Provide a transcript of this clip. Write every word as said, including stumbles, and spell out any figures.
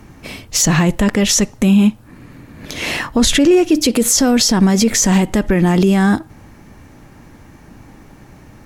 सहायता कर सकते हैं। ऑस्ट्रेलिया की चिकित्सा और सामाजिक सहायता प्रणालियाँ